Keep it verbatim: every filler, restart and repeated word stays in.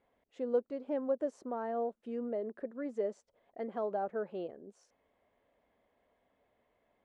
She looked at him with a smile few men could resist and held out her hands.